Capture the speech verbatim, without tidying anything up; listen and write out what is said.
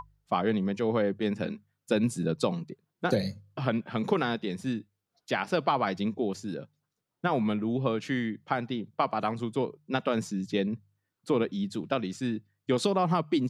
法院里面就会变成争执的重点。那很很困难的点是，假设爸爸已经过世了，那我们如何去判定爸爸当初做那段时间做的遗嘱到底是有受到他的病